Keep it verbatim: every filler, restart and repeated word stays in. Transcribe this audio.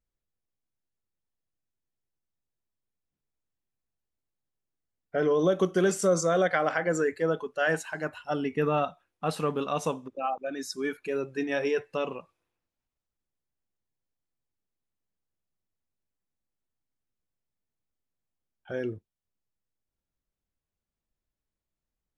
حلو والله، كنت لسه اسالك على حاجه زي كده، كنت عايز حاجه تحلي كده، اشرب القصب بتاع بني سويف كده، الدنيا ايه اضطر. حلو.